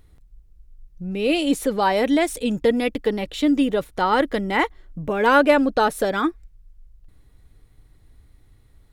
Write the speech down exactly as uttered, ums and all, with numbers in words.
में इस wireless internet connection दी रफ्तार कन्नै बड़ा गै मुतासर आं।